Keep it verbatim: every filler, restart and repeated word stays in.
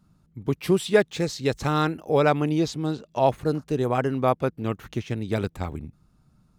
بہٕ چھُس یا چھَس یژھان اولا مٔنی یَس منٛز آفرَن تہٕ ریوارڑَن باپتھ نوٹفکیشن یَلٔۍ تھاوُن.